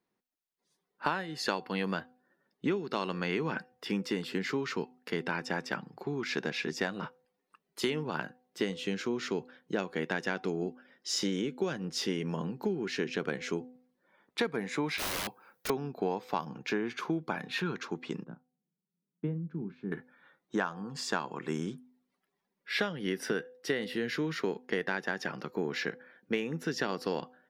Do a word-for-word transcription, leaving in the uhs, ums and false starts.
嗨，小朋友们，又到了每晚听建勋叔叔给大家讲故事的时间了。今晚建勋叔叔要给大家读《习惯启蒙故事》这本书。这本书是由中国纺织出版社出品的，编著是杨小黎。上一次建勋叔叔给大家讲的故事名字叫做《